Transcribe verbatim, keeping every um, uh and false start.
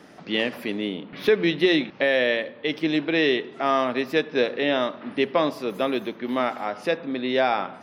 bien finir. Ce budget est équilibré en recettes et en dépenses dans le document à sept milliards